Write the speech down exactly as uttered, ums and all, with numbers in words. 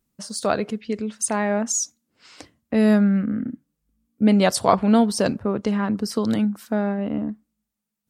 så stort et kapitel for sig også. Øhm, men jeg tror hundrede procent på, at det har en betydning for, øh,